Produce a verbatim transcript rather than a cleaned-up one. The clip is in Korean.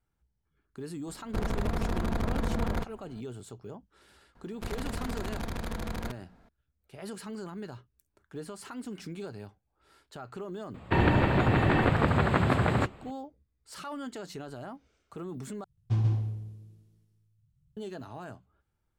그래서 요 상승 추세가 시월 팔월까지 이어졌었고요. 그리고 계속 상승을 해요. 네. 계속 상승을 합니다. 그래서 상승 중기가 돼요. 자, 그러면 찍고 사, 오 년째가 지나잖아요. 그러면 무슨 말 얘기가 나와요.